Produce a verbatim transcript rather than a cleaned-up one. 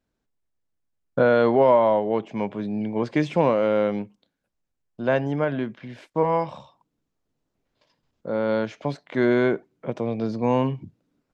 Euh, wow, wow, tu m'as posé une grosse question. Euh, l'animal le plus fort, euh, je pense que... Attends deux secondes.